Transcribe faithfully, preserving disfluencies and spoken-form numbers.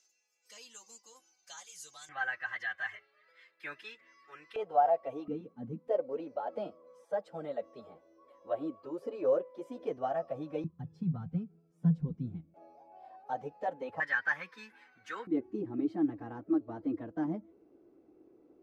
कई लोगों को काली जुबान वाला कहा जाता है क्योंकि उनके द्वारा कही गई अधिकतर बुरी बातें सच होने लगती हैं। वहीं दूसरी ओर किसी के द्वारा कही गई अच्छी बातें सच होती हैं। अधिकतर देखा जाता है कि जो व्यक्ति हमेशा नकारात्मक बातें करता है